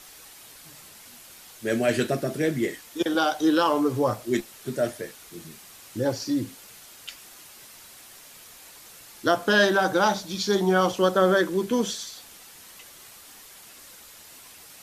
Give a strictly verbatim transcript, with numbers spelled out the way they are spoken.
Mais moi, je t'entends très bien. Et là, et là, on me voit. Oui, tout à fait. Merci. La paix et la grâce du Seigneur soient avec vous tous.